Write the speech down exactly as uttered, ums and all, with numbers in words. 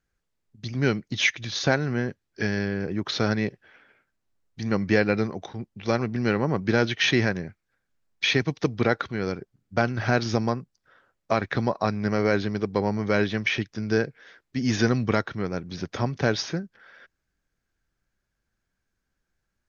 bilmiyorum içgüdüsel mi e, yoksa hani bilmiyorum bir yerlerden okudular mı bilmiyorum ama birazcık şey hani bir şey yapıp da bırakmıyorlar. Ben her zaman arkamı anneme vereceğim ya da babamı vereceğim şeklinde bir izlenim bırakmıyorlar bize. Tam tersi